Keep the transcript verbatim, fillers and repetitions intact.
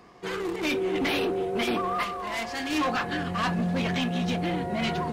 नहीं नहीं नहीं, ऐसा नहीं होगा। आप मुझ पर यकीन कीजिए, मैंने जो